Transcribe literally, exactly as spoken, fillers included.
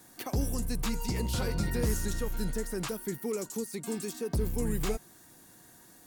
K O-Runde, die, die entscheidende ist. Nicht auf den Text ein, da fehlt wohl Akustik und ich hätte wohl Reverb.